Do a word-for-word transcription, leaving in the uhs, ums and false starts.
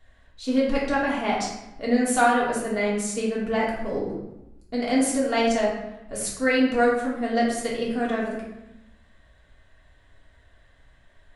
She had picked up a hat, and inside it was the name Stephen Blackpool. An instant later, a scream broke from her lips that echoed over the...